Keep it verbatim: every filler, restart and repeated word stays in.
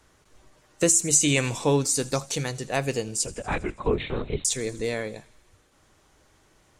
This museum holds the documented evidence of the agricultural history of the area.